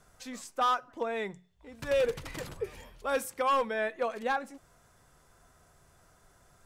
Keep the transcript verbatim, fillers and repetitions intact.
She stopped playing. He did. Let's go, man. Yo, if you haven't seen